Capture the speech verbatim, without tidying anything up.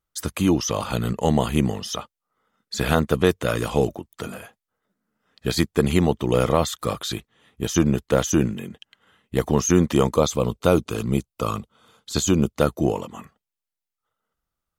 Sitä kiusaa hänen oma himonsa. Se häntä vetää ja houkuttelee. Ja sitten himo tulee raskaaksi ja synnyttää synnin, ja kun synti on kasvanut täyteen mittaan, se synnyttää kuoleman.